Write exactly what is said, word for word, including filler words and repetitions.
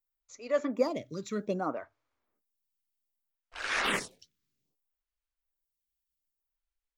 He doesn't get it. Let's rip another.